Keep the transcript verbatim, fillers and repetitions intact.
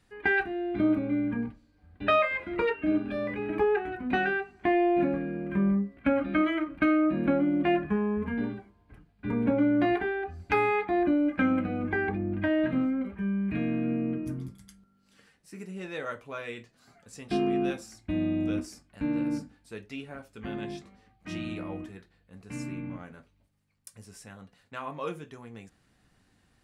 So you can hear there I played essentially this, this, and this. So D half diminished, G altered into C minor as a sound. Now I'm overdoing these.